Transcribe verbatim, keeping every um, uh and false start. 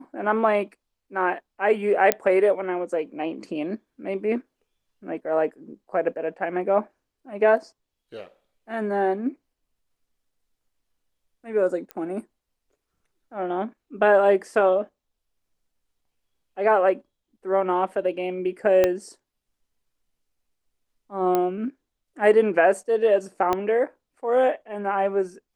And I'm like, not, I, I played it when I was like nineteen, maybe. Like, or like quite a bit of time ago, I guess. Yeah. And then maybe I was like twenty. I don't know. But like, so I got like thrown off of the game because um I'd invested as founder for it, and I was